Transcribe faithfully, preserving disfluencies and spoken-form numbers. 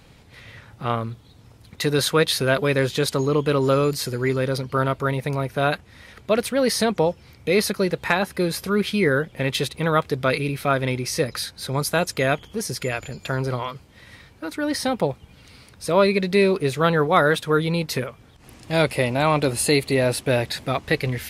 um, to the switch, so that way there's just a little bit of load so the relay doesn't burn up or anything like that. But it's really simple. Basically, the path goes through here, and it's just interrupted by eighty-five and eighty-six. So once that's gapped, this is gapped, and it turns it on. That's really simple. So all you got to do is run your wires to where you need to. Okay, now onto the safety aspect about picking your